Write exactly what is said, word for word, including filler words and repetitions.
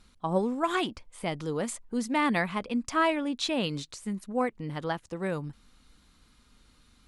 "All right," said Louis, whose manner had entirely changed since Wharton had left the room.